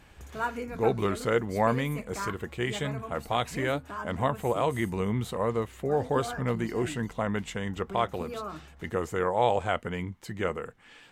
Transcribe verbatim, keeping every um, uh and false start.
Gobler said warming, acidification, hypoxia, and harmful algae blooms are the four horsemen of the ocean climate change apocalypse because they are all happening together.